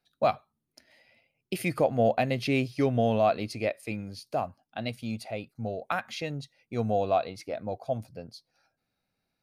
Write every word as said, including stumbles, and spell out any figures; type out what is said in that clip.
Well, if you've got more energy, you're more likely to get things done. And if you take more actions, you're more likely to get more confidence.